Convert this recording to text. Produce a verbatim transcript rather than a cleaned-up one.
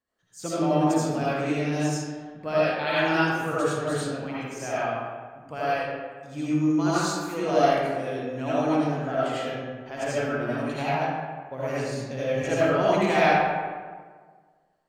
some moments of levity in this, but I'm not the first person to point this out. But you must feel like that no one in the production has ever known a cat, or has, has ever owned a cat,